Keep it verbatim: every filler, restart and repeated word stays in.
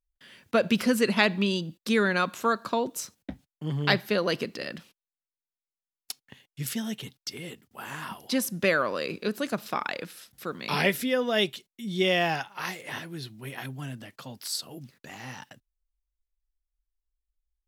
But because it had me gearing up for a cult, mm-hmm. I feel like it did. You feel like it did? Wow. Just barely. It's like a five for me. I feel like, yeah, I, I was way, I wanted that cult so bad.